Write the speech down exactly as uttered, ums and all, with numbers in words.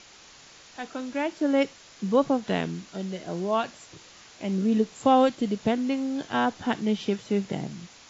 I congratulate both of them on the awards and we look forward to deepening our partnerships with them.